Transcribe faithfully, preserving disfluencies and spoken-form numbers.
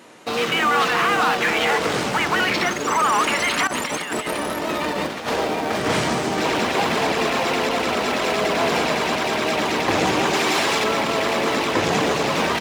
If you rather have our treasure, we will accept grog as a substitute.